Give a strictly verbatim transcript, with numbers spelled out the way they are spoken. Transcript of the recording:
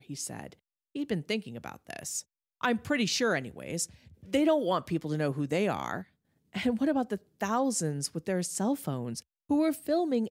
he said. He'd been thinking about this. I'm pretty sure anyways. They don't want people to know who they are. And what about the thousands with their cell phones who were filming